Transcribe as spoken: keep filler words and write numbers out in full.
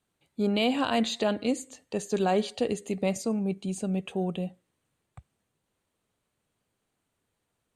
Je näher ein Stern ist, desto leichter ist die Messung mit dieser Methode.